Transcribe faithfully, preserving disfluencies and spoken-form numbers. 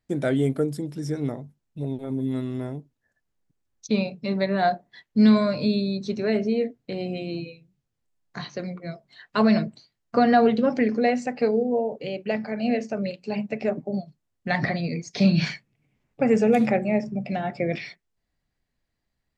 Sienta bien con su inclusión, no. No, no, no, no, no. Sí, es verdad. No, y ¿qué te iba a decir? Eh, ah, se me olvidó. Ah, bueno, con la última película esta que hubo, eh, Blancanieves, también la gente quedó como Blancanieves, que pues eso Blancanieves como que nada que ver.